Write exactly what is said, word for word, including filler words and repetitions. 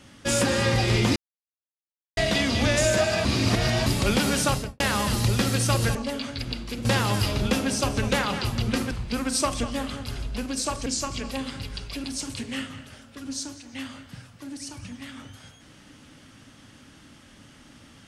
Say you will. A little bit softer now, a little bit softer now, now, a little bit softer now, a little bit, little bit softer now, a little bit softer, softer now, a little bit softer now, a little bit softer now, a little bit softer now.